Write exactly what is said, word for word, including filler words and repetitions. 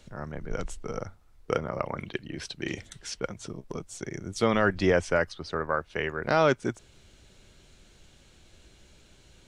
Or maybe that's the, but no, that one did used to be expensive. Let's see. The Zonar D S X was sort of our favorite. Oh, it's it's